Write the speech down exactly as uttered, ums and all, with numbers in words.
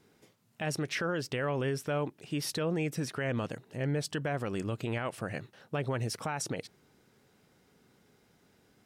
As mature as Daryl is, though, he still needs his grandmother and Mister Beverly looking out for him, like when his classmates